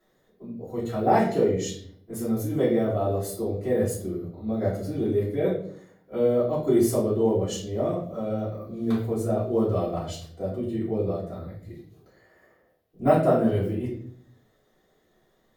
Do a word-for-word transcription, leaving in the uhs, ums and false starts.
hogyha látja is ezen az üvegelválasztón keresztül magát az ürüléket, akkor is szabad olvasnia, méghozzá oldallást, tehát úgy, hogy oldalt áll neki. Nátán elővi itt